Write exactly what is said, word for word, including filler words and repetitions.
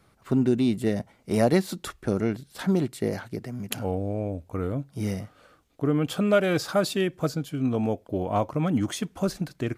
분들이 이제 에이알에스 투표를 삼 일째 하게 됩니다. 오, 그래요? 예. 그러면 첫날에 사십 퍼센트 좀 넘었고, 아, 그러면 육십 퍼센트대 이렇게